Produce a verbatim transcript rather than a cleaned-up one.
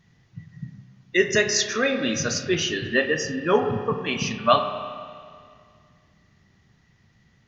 It's extremely suspicious that there's no information about me.